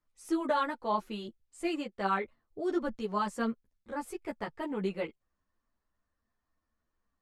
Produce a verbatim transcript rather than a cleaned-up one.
சூடான காஃபி, செய்தித்தாள், ஊதுபத்தி வாசம், ரசிக்கத்தக்க நொடிகள்.